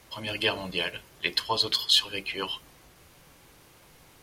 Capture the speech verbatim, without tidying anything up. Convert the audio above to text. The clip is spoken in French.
Première Guerre mondiale, les trois autres survécurent.